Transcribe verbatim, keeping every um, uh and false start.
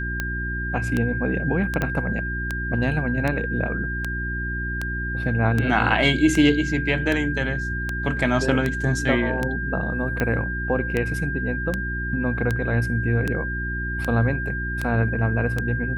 Así el mismo día. Voy a esperar hasta mañana. Mañana en la mañana le, le hablo. O sea, le, le, Nah, y, y si, y si pierde el interés, porque no se lo diste enseguida. No, no, no creo. Porque ese sentimiento no creo que lo haya sentido yo solamente. O sea, el hablar esos diez minutos.